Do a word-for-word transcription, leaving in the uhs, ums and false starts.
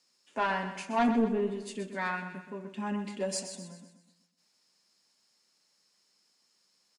burn tribal villages to the ground before returning to their settlement.